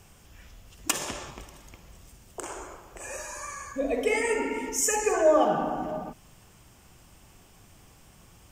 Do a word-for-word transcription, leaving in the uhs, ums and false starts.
Again, second one.